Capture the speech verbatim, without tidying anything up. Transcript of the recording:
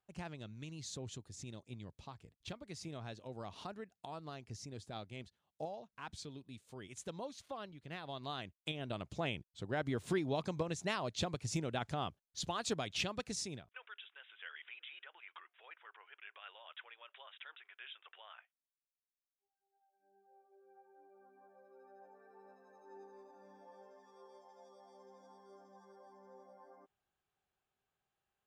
like having a mini social casino in your pocket. Chumba Casino has over one hundred online casino-style games, all absolutely free. It's the most fun you can have online and on a plane. So grab your free welcome bonus now at Chumba Casino dot com. Sponsored by Chumba Casino. No purchase necessary. V G W Group. Void where prohibited by law. twenty-one plus. Terms and conditions apply.